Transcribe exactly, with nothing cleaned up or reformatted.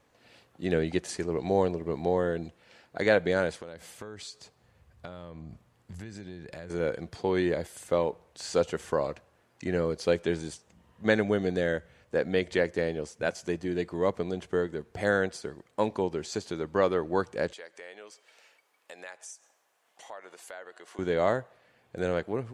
you know, you get to see a little bit more and a little bit more. And I got to be honest, when I first um, visited as an employee, I felt such a fraud. You know, it's like there's this men and women there that make Jack Daniels. That's what they do. They grew up in Lynchburg. Their parents, their uncle, their sister, their brother worked at Jack Daniels. And that's part of the fabric of who they are. And then I'm like, what,